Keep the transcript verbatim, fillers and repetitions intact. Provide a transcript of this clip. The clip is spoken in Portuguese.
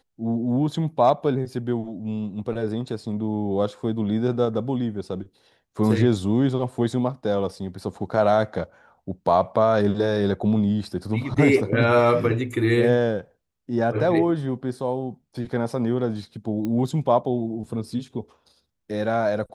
O, o último Papa, ele recebeu um, um presente, assim, do, acho que foi do líder da, da Bolívia, sabe? Foi um Sei. Jesus, uma foice e um martelo, assim. O pessoal ficou, caraca, o Papa, ele é, ele é comunista e tudo Big mais, Day. sabe? Ah, pode crer. É, e até Pode hoje o pessoal fica nessa neura de, tipo, o último Papa, o o Francisco, era, era